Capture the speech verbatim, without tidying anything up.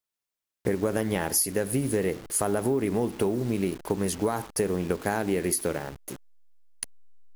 Per guadagnarsi da vivere fa lavori molto umili come sguattero in locali e ristoranti.